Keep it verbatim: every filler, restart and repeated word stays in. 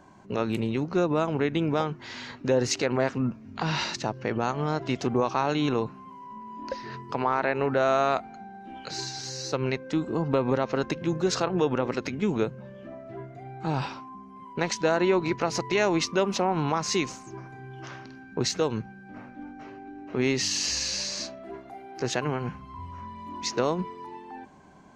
Nggak gini juga bang, breeding bang. Dari sekian banyak, ah capek banget itu dua kali loh. Kemarin udah semenit juga, oh, beberapa detik juga, sekarang beberapa detik juga. Ah, next dari Yogi Prasetya, Wisdom sama Massive. Wisdom, Wis, tulisannya mana? Wisdom.